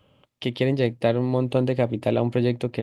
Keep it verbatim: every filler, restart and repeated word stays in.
que quiere inyectar un montón de capital a un proyecto que